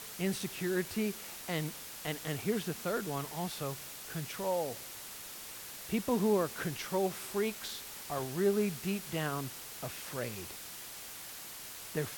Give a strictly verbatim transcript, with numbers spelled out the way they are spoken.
insecurity, and, and, and here's the third one also, control. People who are control freaks are really deep down afraid. They're